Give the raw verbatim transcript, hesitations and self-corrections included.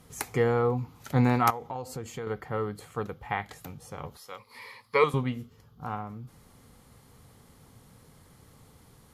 Let's go. And then I'll also show the codes for the packs themselves. So those will be um,